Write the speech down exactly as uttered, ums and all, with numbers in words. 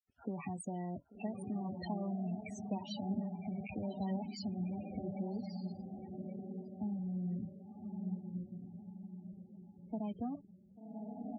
who has a personal tone, expression, and clear direction in what they do. Um, but I don't